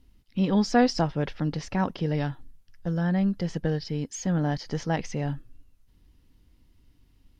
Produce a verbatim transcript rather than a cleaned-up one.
He also suffered from dyscalculia, a learning disability similar to dyslexia.